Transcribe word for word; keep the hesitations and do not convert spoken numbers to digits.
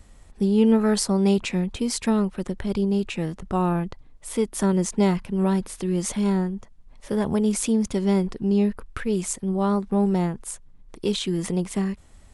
The universal nature, too strong for the petty nature of the bard, sits on his neck and writes through his hand, so that when he seems to vent mere caprice and wild romance, the issue is inexact.